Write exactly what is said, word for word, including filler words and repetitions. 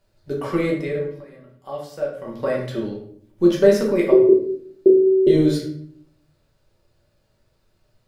the create data plane offset from plane tool, which basically use